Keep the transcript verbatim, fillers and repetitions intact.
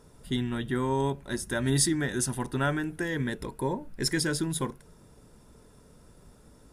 Y no, yo, este, a mí sí me, desafortunadamente me tocó. Es que se hace un sorteo